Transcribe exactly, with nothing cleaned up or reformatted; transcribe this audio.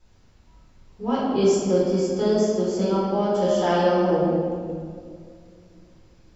what is the distance to Singapore Cheshire Home